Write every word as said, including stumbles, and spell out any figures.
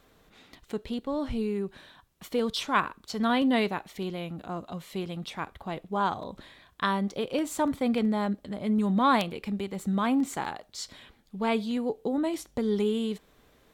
For people who feel trapped, and I know that feeling of, of feeling trapped quite well, and it is something in them in your mind. It can be this mindset where you almost believe